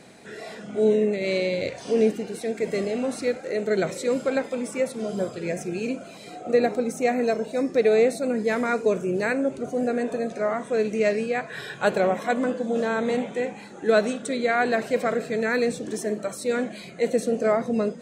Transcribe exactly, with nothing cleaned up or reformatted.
Un, eh, una institución que tenemos cierta, en relación con las policías, somos la autoridad civil de las policías en la región, pero eso nos llama a coordinarnos profundamente en el trabajo del día a día, a trabajar mancomunadamente. Lo ha dicho ya la jefa regional en su presentación, este es un trabajo mancomunado.